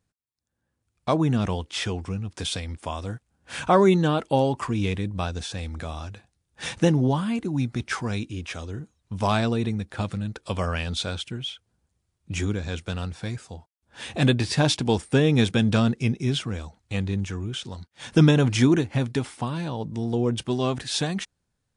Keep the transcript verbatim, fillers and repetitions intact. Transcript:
Are we not all children of the same Father? Are we not all created by the same God? Then why do we betray each other, violating the covenant of our ancestors? Judah has been unfaithful, and a detestable thing has been done in Israel and in Jerusalem. The men of Judah have defiled the Lord's beloved sanctuary.